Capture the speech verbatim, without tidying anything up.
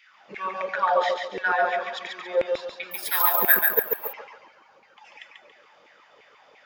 Broadcast live from studios in South America.